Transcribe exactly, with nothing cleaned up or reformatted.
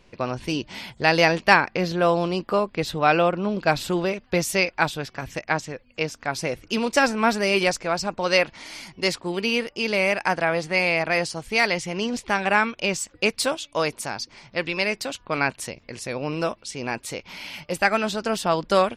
que conocí. La lealtad es lo único que su valor nunca sube pese a su escasez, a su escasez. Y muchas más de ellas que vas a poder descubrir y leer a través de redes sociales. En Instagram es Hechos o Hechas. El primer Hechos con H, el segundo sin H. Está con nosotros su autor,